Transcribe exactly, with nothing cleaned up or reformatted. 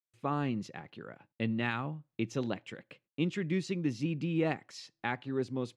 defines Acura, and now it's electric. Introducing the Z D X, Acura's most